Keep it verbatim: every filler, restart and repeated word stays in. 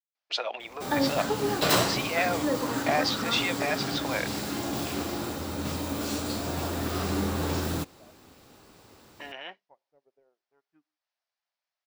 So when you look this up, does he have acid? Does she have acid sweat?